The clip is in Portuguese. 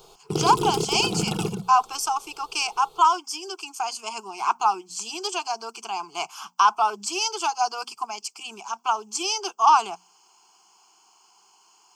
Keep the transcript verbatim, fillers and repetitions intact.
Já pra gente, ah, o pessoal fica o quê? Aplaudindo quem faz vergonha, aplaudindo o jogador que trai a mulher, aplaudindo o jogador que comete crime, aplaudindo... Olha,